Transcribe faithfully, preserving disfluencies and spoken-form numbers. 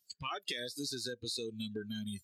podcast. This is episode number ninety,